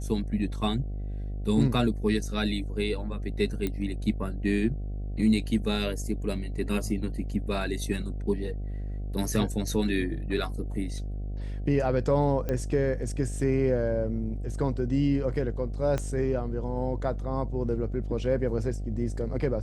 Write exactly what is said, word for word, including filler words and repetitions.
sont plus de trente. Donc, mmh. quand le projet sera livré, on va peut-être réduire l'équipe en deux. Une équipe va rester pour la maintenance et une autre équipe va aller sur un autre projet. Donc, c'est en fonction de, de l'entreprise. Puis, admettons, est-ce que est-ce que c'est euh, est-ce qu'on te dit OK, le contrat c'est environ quatre ans pour développer le projet, puis après ça, est-ce qu'ils disent comme OK, bah